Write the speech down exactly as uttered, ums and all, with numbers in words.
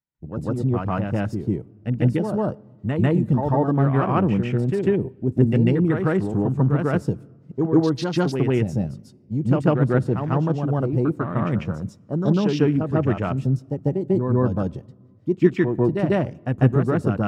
What's, What's in your podcast, podcast queue? And guess, and guess what? what? Now you, now you can, can call them on your auto insurance, insurance too, with the, the Name Your Price tool from Progressive. It works, it works just, just the way it sounds. sounds. You tell, you tell Progressive how much you want to pay for car insurance, and they'll, and they'll show you coverage options that fit your budget. Get your, Get your quote today at progressive dot com.